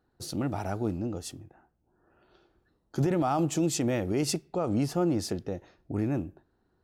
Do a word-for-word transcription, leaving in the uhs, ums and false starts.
을 말하고 있는 것입니다. 그들의 마음 중심에 외식과 위선이 있을 때 우리는